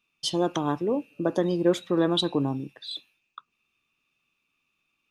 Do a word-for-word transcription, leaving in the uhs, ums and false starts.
En deixar de pagar-lo, va tenir greus problemes econòmics.